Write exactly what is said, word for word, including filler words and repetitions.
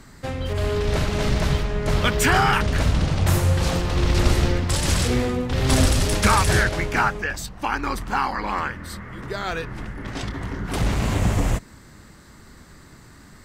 Attack! Gobbeard, we got this! Find those power lines! You got it.